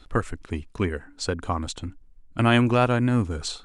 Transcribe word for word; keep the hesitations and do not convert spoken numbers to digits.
"Perfectly clear," said Coniston. "And I am glad I know this,